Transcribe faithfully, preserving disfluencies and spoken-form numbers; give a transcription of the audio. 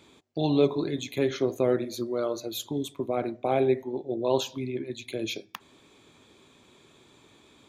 All local educational authorities in Wales have schools providing bilingual or Welsh medium education.